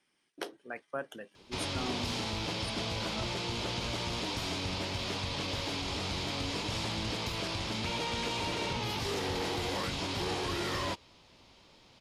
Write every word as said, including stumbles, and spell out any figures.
like Bartlett, who's now